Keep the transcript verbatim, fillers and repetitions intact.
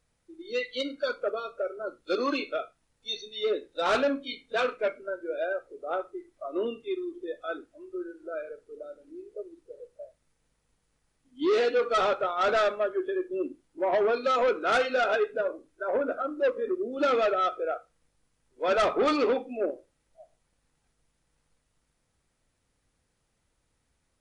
ये इनका तबाह करना जरूरी था। इसलिए जालिम की जड़ कटना जो है खुदा के कानून की रूह से अल्हम्दुलिल्लाह रब्बिल आलमीन का मुस्तहक है। ये है जो कहा था आला अम्मा युशरिकून वहुवल्लाहु ला इलाहा इल्ला हु लहुल हम्दु फिल ऊला वल आखिरा व लहुल हुक्मु।